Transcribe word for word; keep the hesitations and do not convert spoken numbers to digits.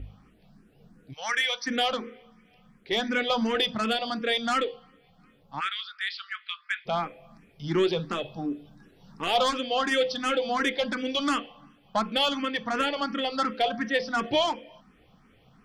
మోడీ వచ్చినాడు, కేంద్రంలో మోడీ ప్రధానమంత్రి అయినాడు. ఆ రోజు దేశం యొక్క అప్పు ఎంత, ఈ రోజు ఎంత అప్పు? ఆ రోజు మోడీ వచ్చినాడు, మోడీ కంటే ముందున్న పద్నాలుగు మంది ప్రధానమంత్రులందరూ కలిపి చేసిన అప్పు